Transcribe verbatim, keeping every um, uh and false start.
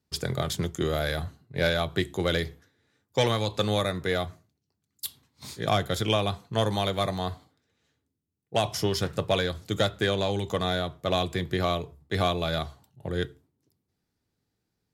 kanssa nykyään ja, ja, ja pikkuveli kolme vuotta nuorempi ja, ja aika sillä lailla normaali varmaan lapsuus, että paljon tykättiin olla ulkona ja pelailtiin pihalla, pihalla ja oli